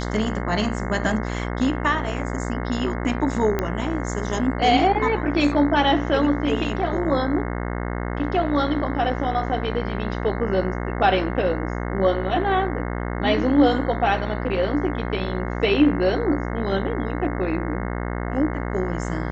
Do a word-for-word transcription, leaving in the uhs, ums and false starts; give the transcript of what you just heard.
trinta, quarenta, cinquenta anos, que parece assim que o tempo voa, né? Você já não tem. É, porque em comparação, assim, o que, que é um ano? O que, que é um ano em comparação à nossa vida de vinte e poucos anos, quarenta anos? Um ano não é nada. Mas um ano comparado a uma criança que tem seis anos, um ano é muita coisa. Muita coisa.